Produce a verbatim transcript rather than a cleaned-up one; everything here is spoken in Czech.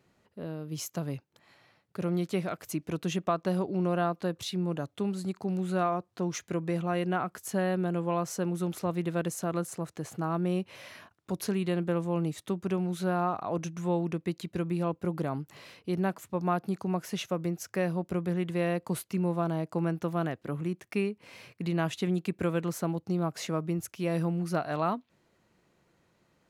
výstavy. Kromě těch akcí, protože pátého února to je přímo datum vzniku muzea, to už proběhla jedna akce, jmenovala se Muzeum slavy devadesát let slavte s námi. Po celý den byl volný vstup do muzea a od dvou do pěti probíhal program. Jednak v památníku Maxe Švabinského proběhly dvě kostýmované komentované prohlídky, kdy návštěvníky provedl samotný Max Švabinský a jeho muza Ela.